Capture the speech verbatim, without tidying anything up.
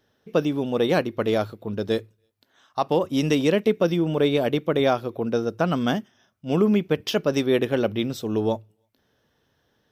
பதிவு முறையை அடிப்படையாக கொண்டது. அப்போது இந்த இரட்டை பதிவு முறையை அடிப்படையாக கொண்டதை தான் நம்ம முழுமை பெற்ற பதிவேடுகள் அப்படின்னு சொல்லுவோம்.